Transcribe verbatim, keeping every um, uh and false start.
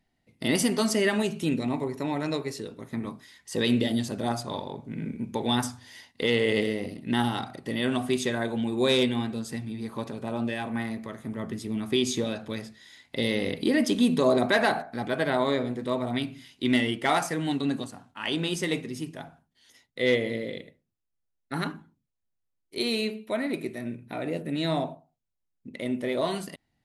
En ese entonces era muy distinto, ¿no? Porque estamos hablando, qué sé yo, por ejemplo, hace veinte años atrás o mm, un poco más. Eh, nada, tener un oficio era algo muy bueno, entonces mis viejos trataron de darme, por ejemplo, al principio un oficio, después... eh, y era chiquito, la plata, la plata era obviamente todo para mí, y me dedicaba a hacer un montón de cosas. Ahí me hice electricista. Eh, ajá. Y ponerle que ten- habría tenido entre once